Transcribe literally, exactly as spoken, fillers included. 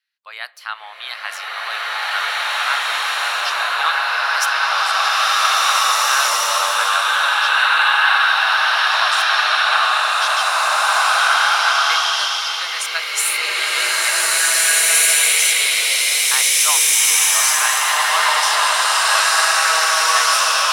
باید تمامی هزینه‌های مرتبط به مشتریان مثل بازار بدون وجود نسبت سه انجام